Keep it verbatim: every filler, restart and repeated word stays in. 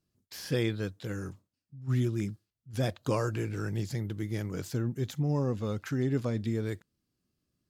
say that they're really that guarded or anything to begin with. They're, it's more of a creative idea that